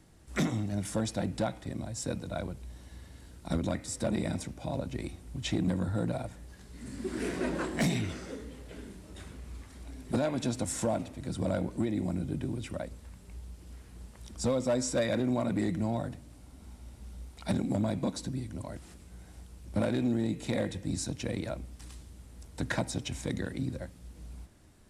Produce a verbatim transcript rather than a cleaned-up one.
And at first I ducked him. I said that I would, I would like to study anthropology, which he had never heard of. But that was just a front, because what I really wanted to do was write. So as I say, I didn't want to be ignored. I didn't want my books to be ignored. But I didn't really care to be such a, uh, to cut such a figure either.